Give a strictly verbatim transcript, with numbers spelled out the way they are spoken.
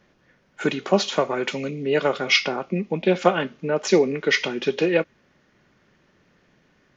Für die Postverwaltungen mehrerer Staaten und der Vereinten Nationen gestaltete er